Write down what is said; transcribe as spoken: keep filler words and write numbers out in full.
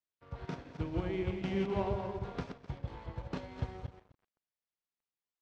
the way you are.